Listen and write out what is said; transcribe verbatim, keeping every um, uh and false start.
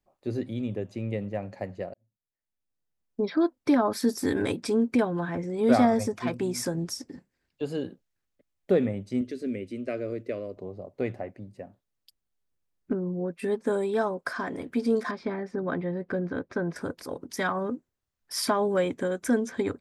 就是以你的经验这样看下来。你说调是指美金调吗？还是因为现在是台币升值？就是对美金，就是美金大概会掉到多少？对台币这样。嗯，我觉得要看诶，毕竟它现在是完全是跟着政策走，只要稍微的政策有